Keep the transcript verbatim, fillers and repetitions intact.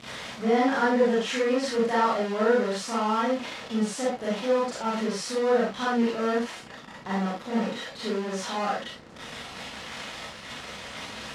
Then under the trees without a word or sign, he set the hilt of his sword upon the earth and the point to his heart.